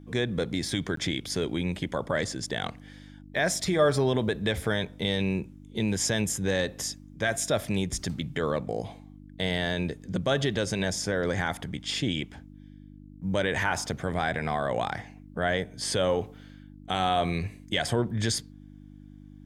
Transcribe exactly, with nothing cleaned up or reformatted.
good, but be super cheap so that we can keep our prices down. S T R is a little bit different in in the sense that that stuff needs to be durable. And the budget doesn't necessarily have to be cheap, but it has to provide an R O I, right? So, um, yeah, so we're just